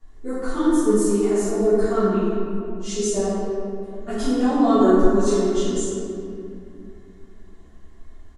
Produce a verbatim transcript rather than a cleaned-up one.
"Your constancy has overcome me," she said. "I can no longer oppose your wishes."